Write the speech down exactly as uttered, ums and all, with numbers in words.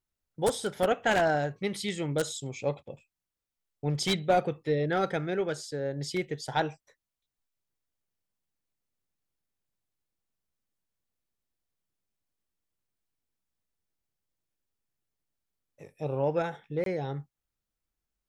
بص، اتفرجت على اتنين سيزون بس مش اكتر. ونسيت بقى، كنت ناوي اكمله بس نسيت اتسحلت. الرابع ليه يا عم؟